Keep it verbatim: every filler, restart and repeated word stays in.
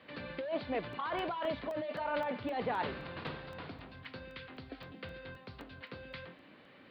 देश में भारी बारिश को लेकर अलर्ट किया जारी।